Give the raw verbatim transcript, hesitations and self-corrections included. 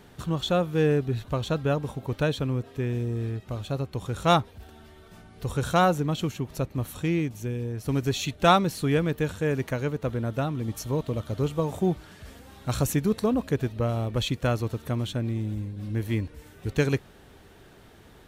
אנחנו עכשיו בפרשת בהר בחוקותיי, יש לנו את פרשת התוכחה. תוכחה זה משהו שהוא קצת מפחיד, זה, זאת אומרת, זה שיטה מסוימת איך לקרב את הבן אדם למצוות או לקדוש ברוך הוא. החסידות לא נוקטת בשיטה הזאת עד כמה שאני מבין. יותר